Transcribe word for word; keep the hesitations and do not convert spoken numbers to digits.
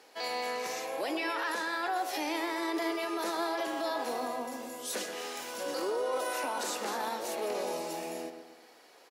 When you're out of hand and your muddy bubbles go across my floor.